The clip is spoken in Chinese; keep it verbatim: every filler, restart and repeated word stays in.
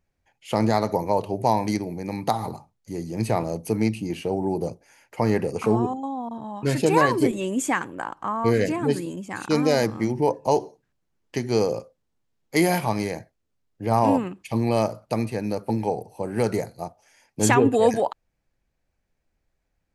商家的广告投放力度没那么大了，也影响了自媒体收入的创业者的收入。哦，那是这样现在这子影响的，哦，是这对，那样子影响现在比啊，如说哦，这个 A I 行业，然后嗯，成了当前的风口和热点了。那热点香饽饽，